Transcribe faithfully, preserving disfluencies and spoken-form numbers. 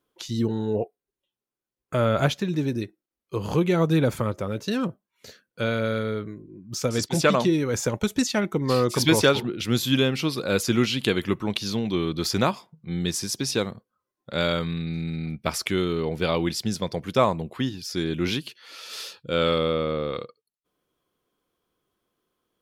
qui ont euh, acheté le D V D, regardé la fin alternative. Euh, ça va c'est être spécial, compliqué. Hein. Ouais, c'est un peu spécial comme. Euh, c'est comme spécial. Plan, je, je me suis dit la même chose. Euh, c'est logique avec le plan qu'ils ont de, de scénar, mais c'est spécial. Euh, parce que on verra Will Smith vingt ans plus tard. Donc oui, c'est logique. Euh...